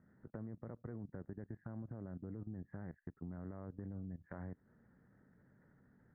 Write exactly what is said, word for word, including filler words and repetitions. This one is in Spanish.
También para preguntarte, ya que estábamos hablando de los mensajes, que tú me hablabas de los mensajes,